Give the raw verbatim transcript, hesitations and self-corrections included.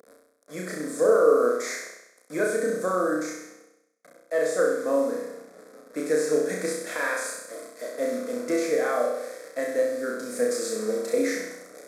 you converge, you have to converge at a certain moment, because he'll pick his pass and, and, and dish it out, and then your defense is in rotation.